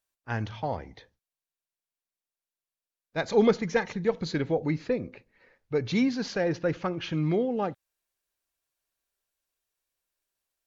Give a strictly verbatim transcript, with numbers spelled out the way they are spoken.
and hide. That's almost exactly the opposite of what we think. But Jesus says they function more like